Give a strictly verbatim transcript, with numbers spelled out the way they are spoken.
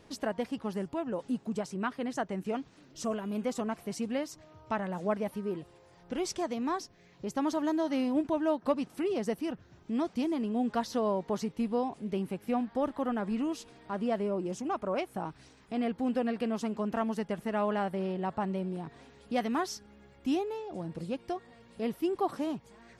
estratégicos del pueblo y cuyas imágenes, atención, solamente son accesibles para la Guardia Civil. Pero es que además estamos hablando de un pueblo COVID-free, es decir, no tiene ningún caso positivo de infección por coronavirus a día de hoy. Es una proeza en el punto en el que nos encontramos de tercera ola de la pandemia. Y además tiene, o en proyecto, el cinco G.